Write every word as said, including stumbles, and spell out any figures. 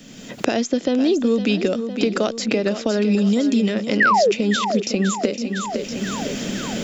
But as the family grew bigger, they got together for the reunion dinner and exchanged greetings there.